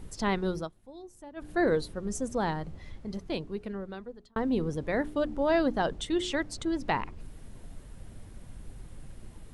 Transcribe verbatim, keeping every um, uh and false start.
This time it was a full set of furs for Missus Ladd, and to think we can remember the time he was a barefoot boy without two shirts to his back.